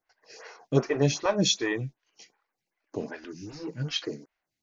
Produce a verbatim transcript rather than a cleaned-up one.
Und in der Schlange stehen, boah, wenn du nie anstehen